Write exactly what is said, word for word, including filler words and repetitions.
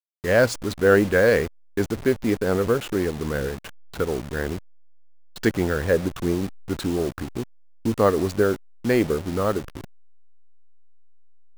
"Yes, this very day is the fiftieth anniversary of the marriage," said old Granny, sticking her head between the two old people, who thought it was their neighbor who nodded to them.